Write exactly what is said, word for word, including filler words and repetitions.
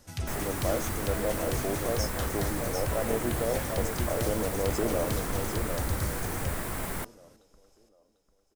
In den meisten Ländern Europas sowie Nordamerika, Australien und Neuseeland.